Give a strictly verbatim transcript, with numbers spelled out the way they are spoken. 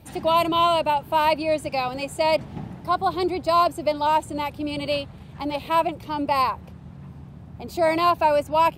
to Guatemala about five years ago, and they said a couple hundred jobs have been lost in that community and they haven't come back. And sure enough, I was walking